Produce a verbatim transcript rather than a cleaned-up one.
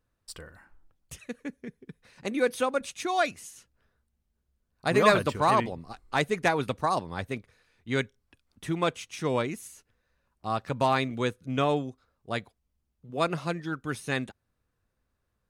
And you had so much choice. I think that was the problem. I, I think that was the problem. I think you had too much choice uh, combined with no, like, one hundred percent